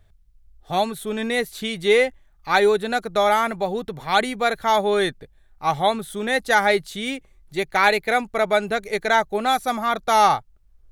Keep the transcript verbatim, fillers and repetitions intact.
हम सुनने छी जे आयोजनक दौरान बहुत भारी बरखा होयत आ हम सुनय चाहैत छी जे कार्यक्रम प्रबंधक एकरा कोना सम्हारताह।